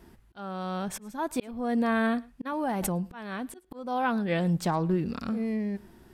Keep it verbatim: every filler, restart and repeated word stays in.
呃，什么时候结婚啊？那未来怎么办啊？这不都让人很焦虑吗？嗯，